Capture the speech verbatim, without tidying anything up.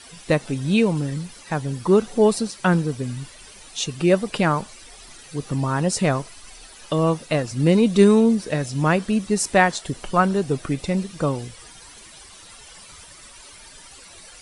that the yeomen having good horses under them should give account, with the miners' help, of as many Doones as might be dispatched to plunder the pretended gold.